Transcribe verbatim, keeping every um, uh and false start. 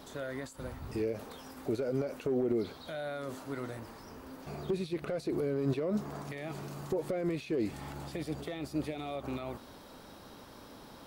Uh, yesterday. Yeah. Was that a natural widowed? Uh, widowed hen. This is your classic winner in, John? Yeah. What family is she? She's a Jansen Jan Arden old.